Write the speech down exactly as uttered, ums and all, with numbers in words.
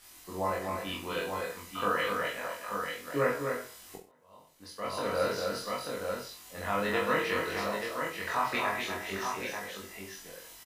would want to compete with Keurig right now. Keurig, right? Right, right. Nespresso well, does, does. Nespresso does. And how do they differentiate? How do they differentiate? Coffee actually tastes good. Actually tastes good.